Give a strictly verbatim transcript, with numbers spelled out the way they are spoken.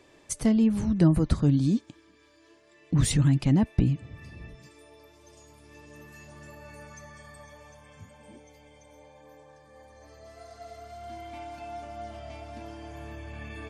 Installez-vous dans votre lit ou sur un canapé.